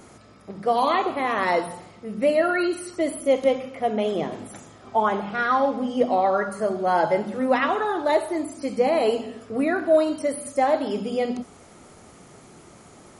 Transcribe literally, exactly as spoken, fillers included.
God has very specific commands on how we are to love. And throughout our lessons today, we're going to study the